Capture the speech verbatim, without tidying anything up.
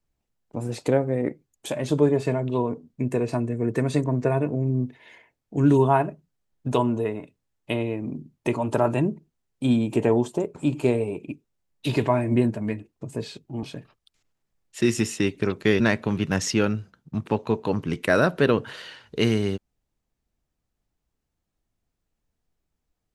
Entonces creo que o sea, eso podría ser algo interesante, porque el tema es encontrar un, un lugar donde eh, te contraten y que te guste y que, y que paguen bien también. Entonces, no sé. Sí, sí, sí, creo que una combinación un poco complicada, pero eh,